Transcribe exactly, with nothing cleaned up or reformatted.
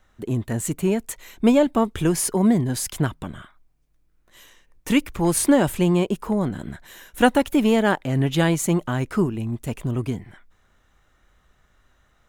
intensitet med hjälp av plus- och minusknapparna. Tryck på snöflinge-ikonen för att aktivera Energizing Eye Cooling-teknologin.